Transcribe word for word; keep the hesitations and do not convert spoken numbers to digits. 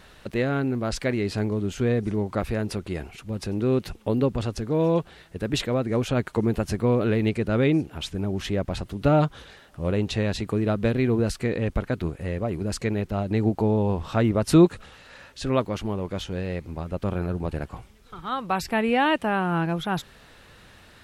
Batean, Baskaria izango duzue Bilboko kafean txokian. Supatzen dut, ondo pasatzeko, eta pixka bat gauzak komentatzeko lehenik eta behin, aste nagusia pasatuta, oraintxe hasiko dira berriro udazken, eh, parkatu, eh, bai, udazken eta neguko jai batzuk, zer nolako asmoa daukazu, eh, ba, datorren larun baterako. Aha, Baskaria eta gauza asko.